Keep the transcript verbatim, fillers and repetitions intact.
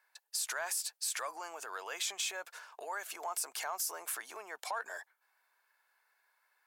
Stressed? Struggling with a relationship? Or if you want some counseling for you and your partner.